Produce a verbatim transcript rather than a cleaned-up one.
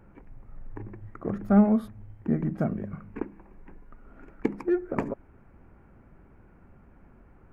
cortamos y aquí también. Sí, pero